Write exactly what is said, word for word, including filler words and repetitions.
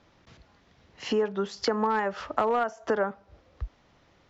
фердус тямаев аластера